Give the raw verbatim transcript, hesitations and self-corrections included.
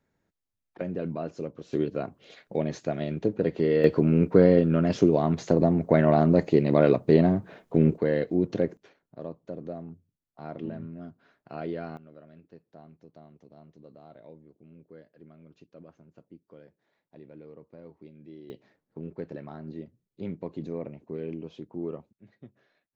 Prende al balzo la possibilità, onestamente, perché comunque non è solo Amsterdam qua in Olanda che ne vale la pena, comunque Utrecht, Rotterdam, Mm. Harlem, Haia hanno veramente tanto, tanto, tanto da dare. Ovvio, comunque rimangono città abbastanza piccole a livello europeo, quindi comunque te le mangi in pochi giorni, quello sicuro.